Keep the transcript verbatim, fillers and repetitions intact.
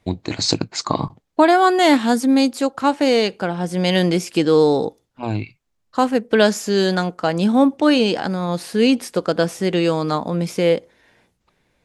持ってらっしゃるんですか？これはね、はじめ一応カフェから始めるんですけど、はい。カフェプラスなんか日本っぽいあのスイーツとか出せるようなお店